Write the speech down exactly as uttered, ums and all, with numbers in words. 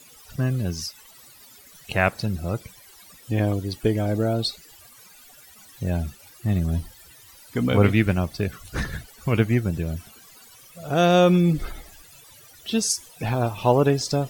as Captain Hook. Yeah, with his big eyebrows. Yeah. Anyway, good movie. What have you been up to? What have you been doing? Um, just uh, holiday stuff.